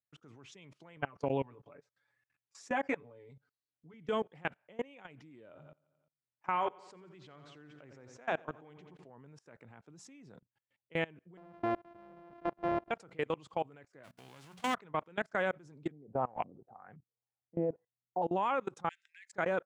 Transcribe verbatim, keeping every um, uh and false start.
because we're seeing flameouts all over the place. Secondly, we don't have any idea how some of these youngsters, as I said, are going to perform in the second half of the season. And when, that's okay, they'll just call the next guy up. As we're talking about, the next guy up isn't getting it done a lot of the time. And a lot of the time, the next guy up